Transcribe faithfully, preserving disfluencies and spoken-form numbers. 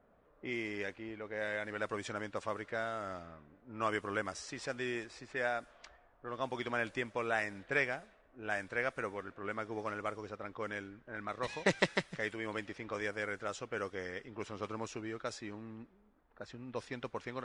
y aquí lo que a nivel de aprovisionamiento a fábrica no había problemas. Sí se, han de, sí se ha prolongado un poquito más en el tiempo la entrega, la entrega, pero por el problema que hubo con el barco que se atrancó en el, en el Mar Rojo, que ahí tuvimos veinticinco días de retraso, pero que incluso nosotros hemos subido casi un casi un doscientos por ciento